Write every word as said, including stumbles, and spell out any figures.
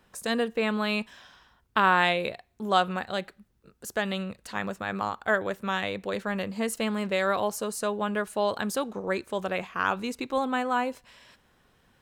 extended family. I love my, like, spending time with my mom or with my boyfriend and his family. They're also so wonderful. I'm so grateful that I have these people in my life.